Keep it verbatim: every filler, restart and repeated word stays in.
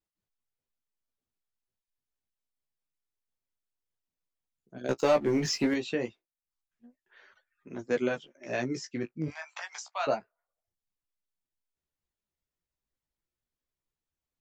Evet abi, mis gibi şey. Ne derler? E, mis gibi temiz para.